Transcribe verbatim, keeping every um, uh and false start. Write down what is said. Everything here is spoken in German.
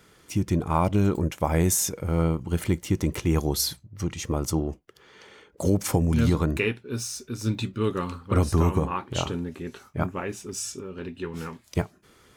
den Adel und weiß äh, reflektiert den Klerus, würde ich mal so grob formulieren. Ja, gelb ist, sind die Bürger, weil Oder es Bürger, da um Marktstände ja. geht. Ja. Und weiß ist äh, Religion, ja. Ja.